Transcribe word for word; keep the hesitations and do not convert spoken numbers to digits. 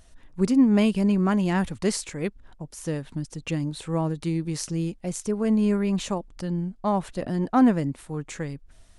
"We didn't make any money out of this trip," observed Mister Jenks rather dubiously as they were nearing Shopton after an uneventful trip.